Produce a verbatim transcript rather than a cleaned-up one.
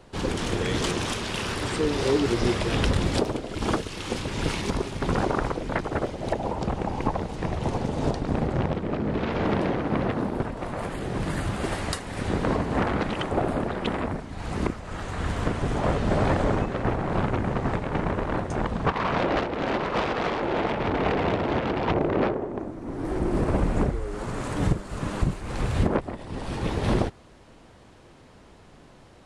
So over the weekend.